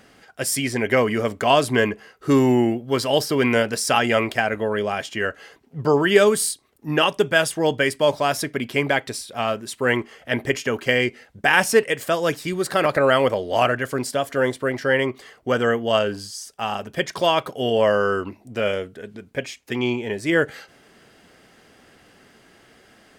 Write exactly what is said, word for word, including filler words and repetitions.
a season ago. You have Gausman, who was also in the, the Cy Young category last year. Berríos, not the best World Baseball Classic, but he came back to uh, the spring and pitched okay. Bassett, it felt like he was kind of knocking around with a lot of different stuff during spring training, whether it was uh, the pitch clock or the, the pitch thingy in his ear.